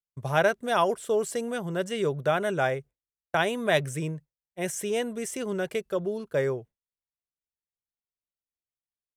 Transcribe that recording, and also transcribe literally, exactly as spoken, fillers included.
भारत में आउटसोर्सिंग में हुन जे योगदान लाइ टाइम मैग़ज़ीन ऐं सी एन बी सी हुन खे क़बूलु कयो।